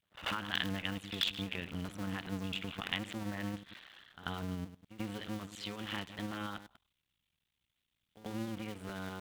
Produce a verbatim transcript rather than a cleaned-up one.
Partner einen da ganz viel spiegelt und dass man halt in so einem Stufe eins Moment ähm, diese Emotion halt immer um diese